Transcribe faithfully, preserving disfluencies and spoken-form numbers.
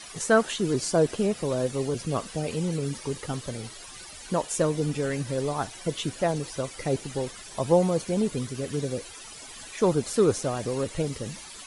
The self she was so careful over was not by any means good company. Not seldom during her life had she found herself capable of almost anything to get rid of it, short of suicide or repentance.